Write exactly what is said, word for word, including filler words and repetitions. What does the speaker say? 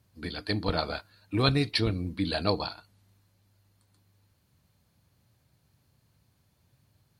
de la temporada lo han hecho en Vilanova.